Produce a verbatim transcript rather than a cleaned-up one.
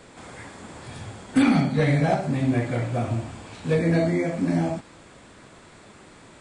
जाहिरात नहीं मैं करता हूँ, लेकिन अभी अपने आप